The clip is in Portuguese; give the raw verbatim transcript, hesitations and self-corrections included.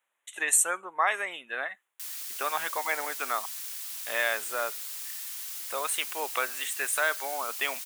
estressando mais ainda, né? Então eu não recomendo muito não. É, exato. Então assim, pô, pra desestressar é bom. Eu tenho um